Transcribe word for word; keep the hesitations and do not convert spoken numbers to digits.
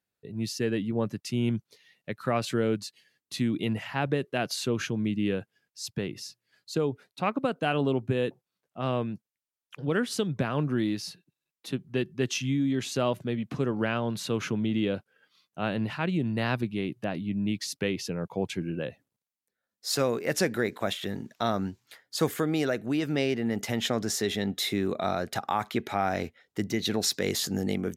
and you say that you want the team at Crossroads to inhabit that social media space. So talk about that a little bit. Um, what are some boundaries to that that you yourself maybe put around social media, uh, and how do you navigate that unique space in our culture today? So it's a great question. Um, so for me, like we have made an intentional decision to uh, to occupy the digital space in the name of